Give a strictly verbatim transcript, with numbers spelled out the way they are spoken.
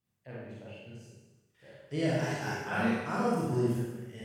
Yeah, I, I I'm I'm of the belief